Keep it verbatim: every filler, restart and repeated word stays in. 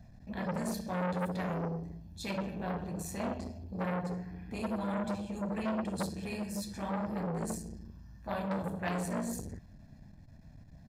At this point of time, Czech Republic said that they want Ukraine to stay strong in this point of crisis